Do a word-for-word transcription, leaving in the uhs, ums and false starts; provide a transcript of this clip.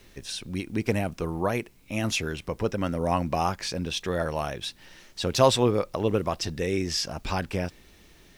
It's we, we can have the right answers, but put them in the wrong box and destroy our lives. So tell us a little bit, a little bit about today's uh, podcast.